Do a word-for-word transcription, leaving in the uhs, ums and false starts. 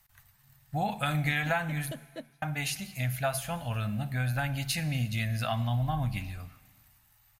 Bu öngörülen yüzde seksen beşlik enflasyon oranını gözden geçirmeyeceğiniz anlamına mı geliyor?